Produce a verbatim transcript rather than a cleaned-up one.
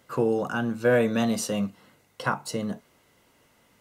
cool and very menacing Captain